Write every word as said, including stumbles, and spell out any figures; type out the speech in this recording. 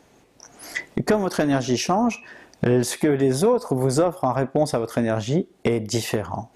Et comme votre énergie change, ce que les autres vous offrent en réponse à votre énergie est différent.